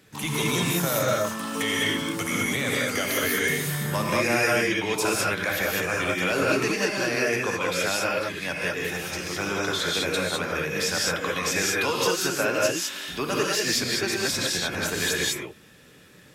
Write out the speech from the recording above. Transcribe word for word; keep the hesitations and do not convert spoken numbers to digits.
Comienza el primer café. Bon dia i benvinguts al primer cafè de Ràdio Litoral. Avui tenim el plaer de conversar amb Mireia Pérez, titular de l'Associació de l'Ajuntament de Benissa, per conèixer tots els detalls d'una de les iniciatives més esperades de l'estiu.